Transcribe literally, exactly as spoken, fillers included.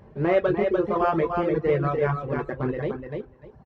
naybal teɓal fawama e temedere nogas woni capanɗe nayyi